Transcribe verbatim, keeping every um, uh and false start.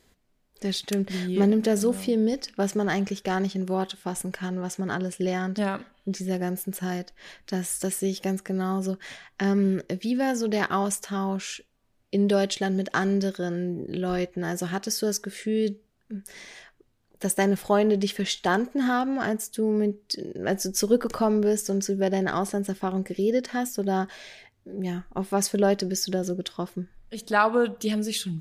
Das stimmt. Die, man nimmt da so viel mit, was man eigentlich gar nicht in Worte fassen kann, was man alles lernt ja. in dieser ganzen Zeit. Das, das sehe ich ganz genauso. Ähm, wie war so der Austausch in Deutschland mit anderen Leuten? Also hattest du das Gefühl, dass deine Freunde dich verstanden haben, als du mit, als du zurückgekommen bist und so über deine Auslandserfahrung geredet hast? Oder ja, auf was für Leute bist du da so getroffen? Ich glaube, die haben sich schon